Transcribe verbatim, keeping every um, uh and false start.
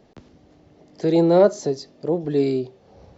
тринадцать рублей